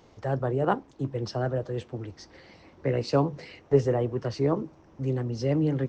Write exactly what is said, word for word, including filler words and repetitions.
variada i pensada per a tots els públics. Per això, des de la Diputació, dinamitzem i enriquim